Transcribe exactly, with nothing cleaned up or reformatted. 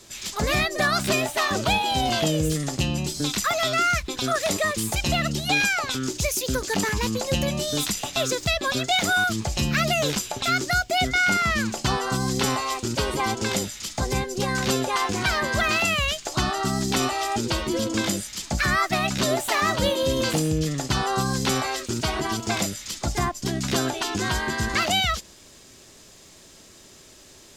On est là-dedans, c'est ça, oui. Oh là là, on rigole super bien. Je suis ton copain Lapinou Denis et je fais mon numéro. Allez, maintenant démarre. On est des amis, on aime bien les canards. Ah ouais. On aime les Denis, avec nous ça oui. On aime faire la fête, on tape dans les mains. Allez, on...